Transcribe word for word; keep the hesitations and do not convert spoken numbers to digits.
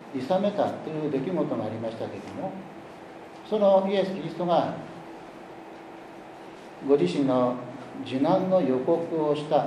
諌めたという出来事がありましたけれども、そのイエス・キリストがご自身の受難の予告をした